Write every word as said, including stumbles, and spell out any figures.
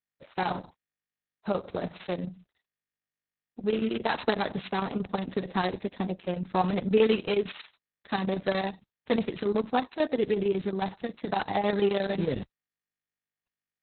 felt hopeless, and we that's where like the starting point for the character kind of came from, and it really is kind of a, I don't know if it's a love letter, but it really is a letter to that area, and yeah.